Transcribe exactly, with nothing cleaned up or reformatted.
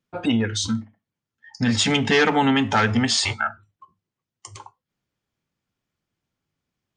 Pierce, nel cimitero monumentale di Messina.